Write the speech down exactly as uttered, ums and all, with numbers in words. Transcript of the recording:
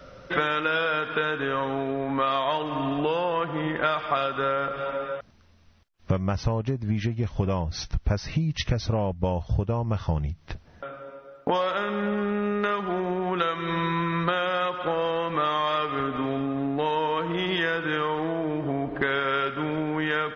و مساجد ویژه خداست، پس هیچ کس را با خدا مخوانید. و انه لما قام عبد الله يدعوه كادوا